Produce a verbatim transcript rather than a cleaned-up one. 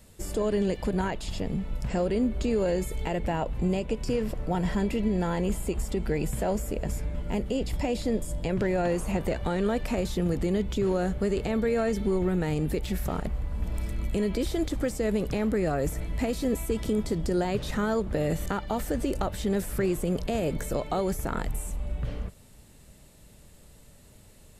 Stored in liquid nitrogen, held in dewars at about negative one hundred ninety-six degrees Celsius. And each patient's embryos have their own location within a dewar where the embryos will remain vitrified. In addition to preserving embryos, patients seeking to delay childbirth are offered the option of freezing eggs or oocytes.